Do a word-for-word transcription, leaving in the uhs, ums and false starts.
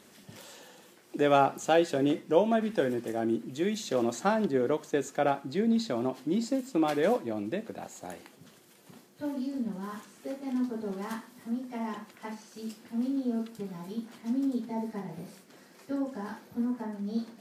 では最初にローマ人への手紙じゅういっ章のさんじゅうろく節からじゅうに章のに節までを読んでください。というのは、すべてのことが神から発し、神によってなり、神に至るからです。どうかこの神に